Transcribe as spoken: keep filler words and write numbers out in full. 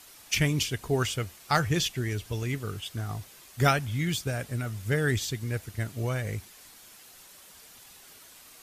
changed the course of our history as believers now. God used that in a very significant way.